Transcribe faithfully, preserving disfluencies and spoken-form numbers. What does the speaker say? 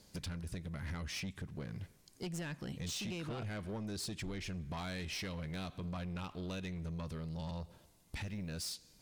the time to think about how she could win. Exactly. And she, she gave could up. have won this situation by showing up and by not letting the mother-in-law pettiness